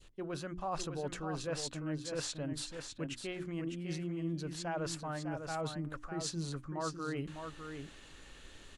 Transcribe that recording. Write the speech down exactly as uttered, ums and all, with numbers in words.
It was impossible to resist an existence which gave me an easy means of satisfying the thousand caprices of Marguerite.